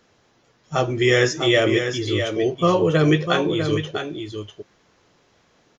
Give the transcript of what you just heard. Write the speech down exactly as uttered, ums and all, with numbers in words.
Haben wir es eher mit Isotroper oder mit Anisotroper?